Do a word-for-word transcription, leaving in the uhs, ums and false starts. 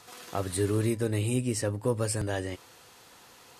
अब जरूरी तो नहीं कि सबको पसंद आ जाएं।